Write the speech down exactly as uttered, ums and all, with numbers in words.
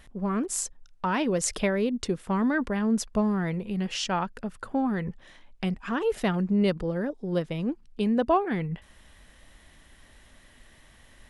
Once I was carried to Farmer Brown's barn in a shock of corn, and I found Nibbler living in the barn.